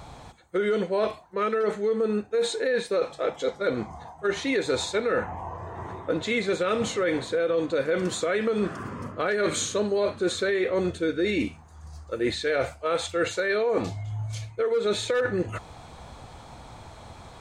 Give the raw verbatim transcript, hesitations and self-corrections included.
Who and what manner of woman this is that toucheth him? For she is a sinner. And Jesus answering said unto him, Simon, I have somewhat to say unto thee. And he saith, Master, say on. There was a certain